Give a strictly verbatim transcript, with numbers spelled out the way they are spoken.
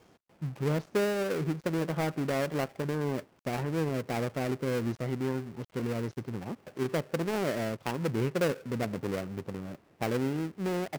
දුරස්ත හිංසනයට හා පීඩාවට ලක්වන සෑහෙන තාවකාලික විසහිනියන් ඔස්ට්‍රේලියාවේ සිටිනවා. ඒක ඇත්තටම කාණ්ඩ දෙකකට බෙදන්න පුළුවන් මෙතන. පළවෙනිම